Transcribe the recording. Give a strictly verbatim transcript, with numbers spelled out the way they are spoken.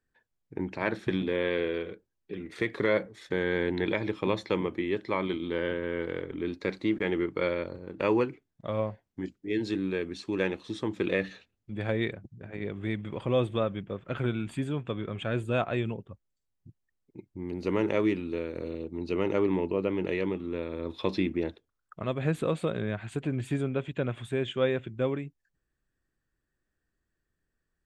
انت عارف ال- الفكرة في ان الاهلي خلاص لما بيطلع لل- للترتيب، يعني بيبقى الاول، اه، مش بينزل بسهولة يعني، خصوصا في الاخر. دي حقيقة دي حقيقة بي- بيبقى خلاص بقى، بيبقى في آخر السيزون، فبيبقى مش عايز يضيع أي نقطة. من زمان قوي ال- من زمان قوي الموضوع ده، من ايام ال- الخطيب يعني. أنا بحس أصلا يعني، حسيت إن السيزون ده فيه تنافسية شوية في الدوري.